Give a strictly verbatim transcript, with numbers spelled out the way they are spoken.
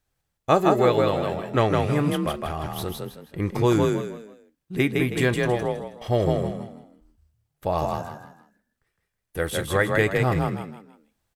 Other well-known hymns by Thompson include Lead Me Gentle Home, Father, There's a Great Day Coming,